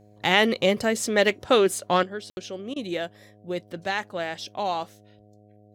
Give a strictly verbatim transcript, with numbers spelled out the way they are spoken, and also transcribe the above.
and anti-Semitic posts on her social media with the backlash off